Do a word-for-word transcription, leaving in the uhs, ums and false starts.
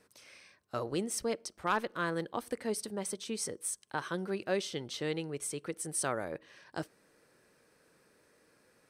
A windswept private island off the coast of Massachusetts, a hungry ocean churning with secrets and sorrow, a